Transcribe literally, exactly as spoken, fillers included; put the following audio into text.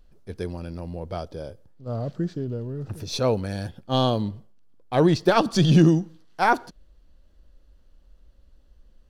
if they want to know more about that. No, I appreciate that, real. For sure, man. Um, I reached out to you after.